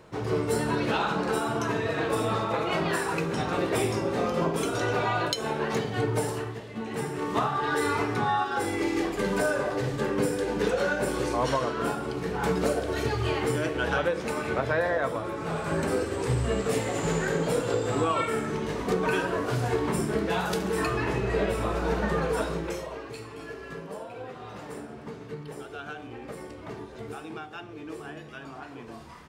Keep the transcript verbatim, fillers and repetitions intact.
Apa kan? Ada rasanya kayak apa? Wow. Tahan sekali makan minum air, sekali makan minum.